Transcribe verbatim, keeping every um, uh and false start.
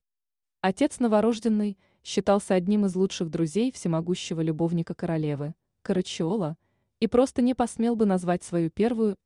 Отец новорожденной считался одним из лучших друзей всемогущего любовника королевы, Карачиола, и просто не посмел бы назвать свою первую